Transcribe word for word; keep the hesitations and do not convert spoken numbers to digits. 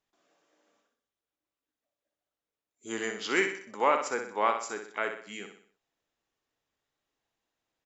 геленджик двадцать двадцать один